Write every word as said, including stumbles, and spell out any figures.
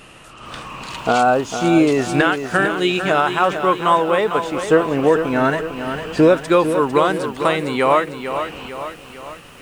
Uh, she is not currently uh, housebroken all the way, but she's certainly working on it. She loves to go for runs and play in the yard.